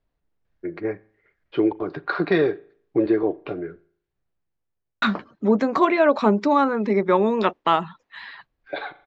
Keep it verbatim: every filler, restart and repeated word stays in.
게 좋은 것 같아. 크게 문제가 없다면. 모든 커리어로 관통하는 되게 명언 같다.